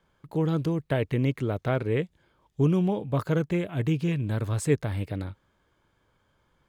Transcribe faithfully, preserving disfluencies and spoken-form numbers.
ᱠᱚᱲᱟ ᱫᱚ ᱴᱟᱭᱴᱮᱱᱤᱠ ᱞᱟᱛᱟᱨ ᱨᱮ ᱩᱱᱩᱢᱚᱜ ᱵᱟᱠᱷᱨᱟᱛᱮ ᱟᱹᱰᱤᱜᱮ ᱱᱟᱨᱵᱷᱟᱥᱮ ᱛᱟᱦᱮᱸ ᱠᱟᱱᱟ ᱾